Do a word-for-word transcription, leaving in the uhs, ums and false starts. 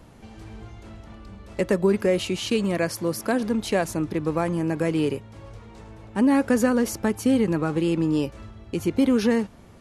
Это горькое ощущение росло с каждым часом пребывания на галере. Она оказалась потеряна во времени и теперь уже